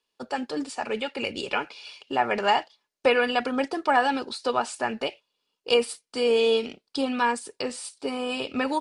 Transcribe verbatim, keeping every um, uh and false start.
tanto el desarrollo que le dieron, la verdad, pero en la primera temporada me gustó bastante. Este, ¿quién más? Este, me